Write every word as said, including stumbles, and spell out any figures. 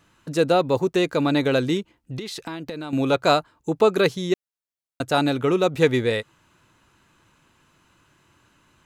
ರಾಜ್ಯದ ಬಹುತೇಕ ಮನೆಗಳಲ್ಲಿ ಡಿಶ್ ಆಂಟೆನಾ ಮೂಲಕ ಉಪಗ್ರಹೀಯ ದೂರದರ್ಶನ ಚಾನೆಲ್ಗಳು ಲಭ್ಯವಿವೆ.